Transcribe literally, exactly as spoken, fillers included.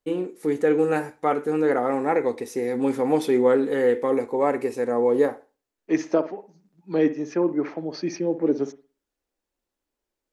Y fuiste a algunas partes donde grabaron Narcos, que sí es muy famoso, igual eh, Pablo Escobar, que se grabó allá. Está, Medellín se volvió famosísimo por esas